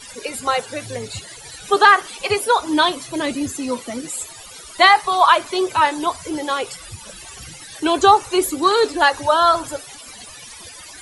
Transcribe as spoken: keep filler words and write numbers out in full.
is my privilege. For that, it is not night when I do see your face. Therefore I think I am not in the night, nor doth this wood like worlds of